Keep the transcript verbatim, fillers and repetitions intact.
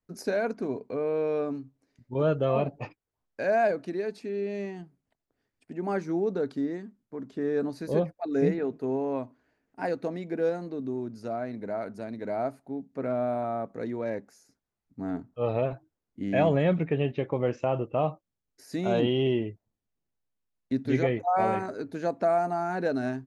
Tudo certo? Ahn, Boa, da hora. é, eu queria te, te pedir uma ajuda aqui, porque eu não sei se eu te Oh, falei, sim. eu tô, ah, eu tô migrando do design, gra- design gráfico para para U X, né? Aham. É, eu E lembro que a gente tinha conversado e tal. sim, Aí, e tu já diga aí, fala aí. tá, tu já tá na área, né?